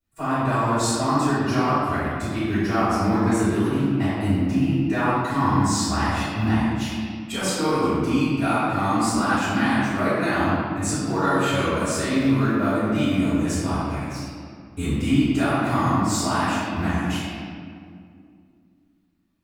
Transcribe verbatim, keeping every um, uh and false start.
five dollars sponsored job credit to get your jobs more visibility at Indeed.com slash match. Just go to Indeed.com slash match right now and support our show by saying you heard about Indeed on this podcast. Indeed.com slash match.